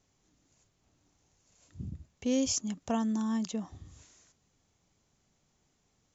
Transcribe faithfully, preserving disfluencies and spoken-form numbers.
песня про надю